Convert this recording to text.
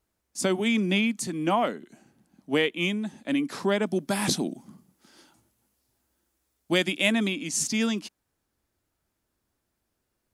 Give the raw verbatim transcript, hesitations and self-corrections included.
So we need to know we're in an incredible battle where the enemy is stealing